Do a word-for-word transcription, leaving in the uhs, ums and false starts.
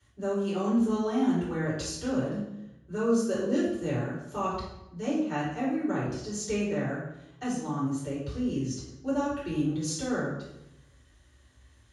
Though he owned the land where it stood, those that lived there thought they had every right to stay there as long as they pleased, without being disturbed.